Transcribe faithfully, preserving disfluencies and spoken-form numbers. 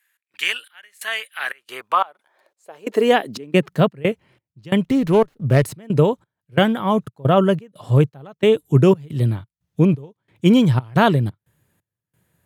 ᱜᱮᱞ ᱟᱨᱮᱥᱟᱭ ᱟᱨᱮᱜᱮᱞ ᱵᱟᱨ ᱥᱟᱹᱦᱤᱛ ᱨᱮᱭᱟᱜ ᱡᱮᱜᱮᱫ ᱠᱟᱯ ᱨᱮ ᱡᱚᱱᱴᱤ ᱨᱳᱰᱥ ᱵᱮᱴᱥᱢᱮᱱ ᱫᱚ ᱨᱟᱱ ᱟᱣᱩᱴ ᱠᱚᱨᱟᱣ ᱞᱟᱹᱜᱤᱫ ᱦᱚᱭ ᱛᱟᱞᱟᱛᱮ ᱩᱰᱟᱹᱣ ᱦᱮᱡ ᱞᱮᱱᱟ ᱩᱱᱫᱚ ᱤᱧᱤᱧ ᱦᱟᱦᱟᱲᱟ ᱞᱮᱱᱟ ᱾